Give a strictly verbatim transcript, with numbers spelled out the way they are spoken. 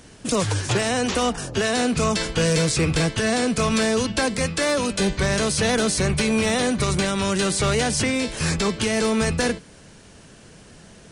Lento, lento, pero siempre atento. Me gusta que te guste, pero cero sentimientos. Mi amor, yo soy así, no quiero meter